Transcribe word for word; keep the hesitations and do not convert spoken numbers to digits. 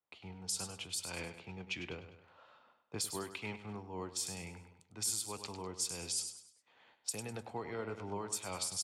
the son of Josiah, king of Judah, this word came from the Lord, saying, This is what the Lord says. Stand in the courtyard of the Lord's house and